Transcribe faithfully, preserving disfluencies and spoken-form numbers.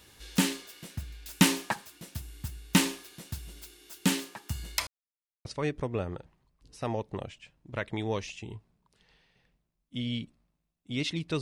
Swoje problemy, samotność, brak miłości i jeśli to